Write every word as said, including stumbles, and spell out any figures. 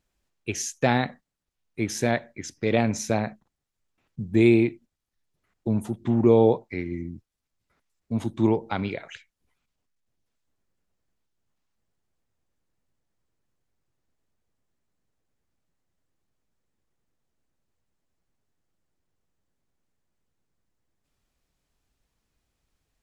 está esa esperanza de un futuro, eh, un futuro amigable.